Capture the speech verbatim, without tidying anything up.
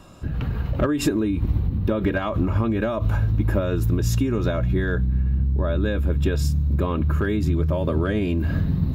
I recently dug it out and hung it up because the mosquitoes out here where I live have just gone crazy with all the rain.